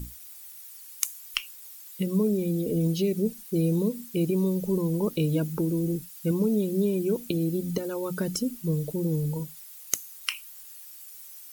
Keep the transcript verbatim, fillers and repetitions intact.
Emmunyeenye enjeru emu eri mu nkulungo eya bbululu. Emmunyeenye eyo eri ddala wakati mu nkulungo.